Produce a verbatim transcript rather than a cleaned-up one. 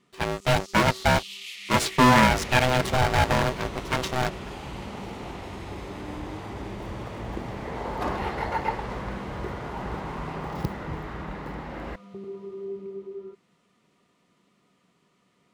This four is getting into a level of potential.